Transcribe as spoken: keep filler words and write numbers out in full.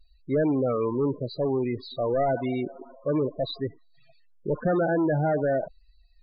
يمنع من تصور الصواب ومن قصده. وكما أن هذا